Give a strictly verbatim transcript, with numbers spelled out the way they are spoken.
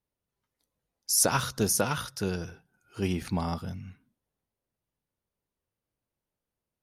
Sachte, sachte, rief Maren.